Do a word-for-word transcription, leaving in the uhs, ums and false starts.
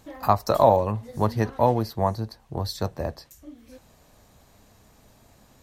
After all, what he had always wanted was just that.